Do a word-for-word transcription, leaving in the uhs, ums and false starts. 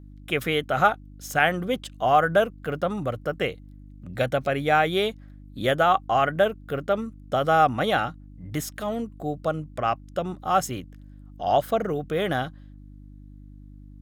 केफेतः sandwich order कृतं वर्तते गतपर्याये यदा आर्डर् कृतं तदा मया डिस्कौण्ट् कूपन् प्राप्तम् आसीत् आफर् रूपेण